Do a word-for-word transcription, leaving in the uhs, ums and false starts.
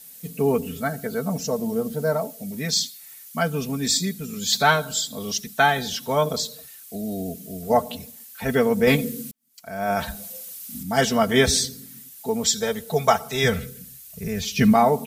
de todos, né? Quer dizer, não só do governo federal, como disse, mas dos municípios, dos estados, dos hospitais, escolas. O, o V O C revelou bem, ah, mais uma vez, como se deve combater este mal